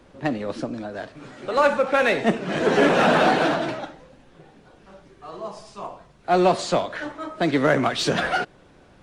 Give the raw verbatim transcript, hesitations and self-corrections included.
penny or something like that. The life of a penny. A lost sock. A lost sock. Thank you very much, sir.